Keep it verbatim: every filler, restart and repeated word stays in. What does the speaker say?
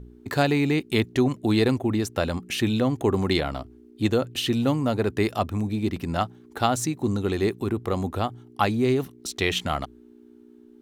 മേഘാലയയിലെ ഏറ്റവും ഉയരം കൂടിയ സ്ഥലം ഷില്ലോങ് കൊടുമുടിയാണ്, ഇത് ഷില്ലോങ് നഗരത്തെ അഭിമുഖീകരിക്കുന്ന ഖാസി കുന്നുകളിലെ ഒരു പ്രമുഖ ഐ എ എഫ് സ്റ്റേഷനാണ്.